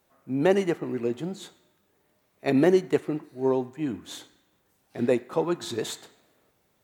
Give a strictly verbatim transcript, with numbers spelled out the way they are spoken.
many different religions and many different worldviews, and they coexist